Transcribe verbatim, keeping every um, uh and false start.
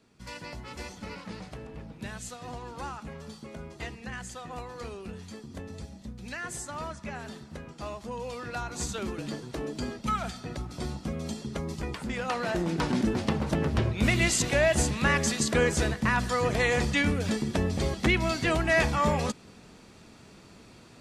Nassau Rock and Nassau Road. Nassau's got a whole lot of soul. Uh, feel right. Mini skirts, maxi skirts, and afro hairdo. People doing their own